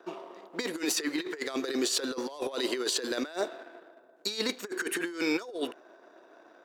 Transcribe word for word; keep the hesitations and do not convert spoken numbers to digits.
bir gün sevgili Peygamberimiz sallallahu aleyhi ve selleme iyilik ve kötülüğün ne olduğunu